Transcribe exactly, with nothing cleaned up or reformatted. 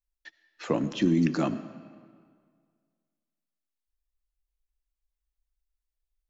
from chewing gum.